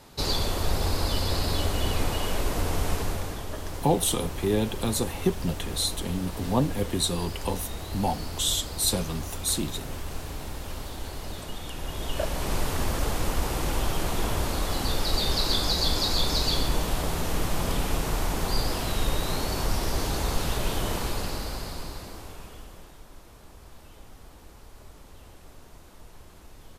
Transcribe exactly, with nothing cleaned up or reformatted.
Also appeared as a hypnotist in one episode of Monks, seventh season.